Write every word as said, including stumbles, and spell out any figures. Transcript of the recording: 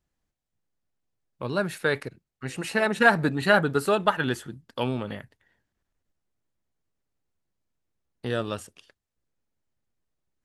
والله مش فاكر. مش مش مش ههبد مش ههبد بس هو البحر الاسود عموما يعني. يلا اسأل.